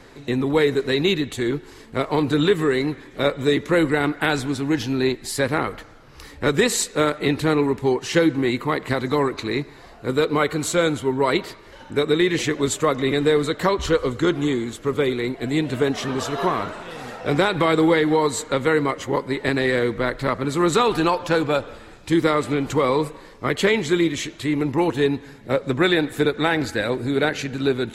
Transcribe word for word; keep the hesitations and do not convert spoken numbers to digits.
in the way that they needed to uh, on delivering uh, the programme as was originally set out. Uh, this uh, internal report showed me quite categorically uh, that my concerns were right, that the leadership was struggling and there was a culture of good news prevailing and the intervention was required. And that, by the way, was uh, very much what the N A O backed up. And as a result, in October two thousand twelve, I changed the leadership team and brought in uh, the brilliant Philip Langsdale, who had actually delivered